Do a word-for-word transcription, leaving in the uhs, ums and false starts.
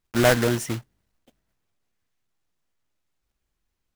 hablarlo en sí.